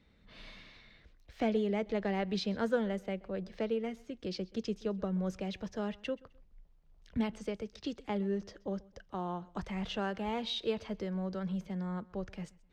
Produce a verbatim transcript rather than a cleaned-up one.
felélet, legalábbis én azon leszek, hogy felélesszük, és egy kicsit jobban mozgásba tartsuk, mert azért egy kicsit elült ott a, a társalgás, érthető módon, hiszen a podcast